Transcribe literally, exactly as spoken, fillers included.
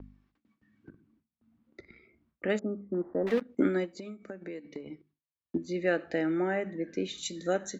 Праздничный салют на День Победы. девятое мая две тысячи двадцать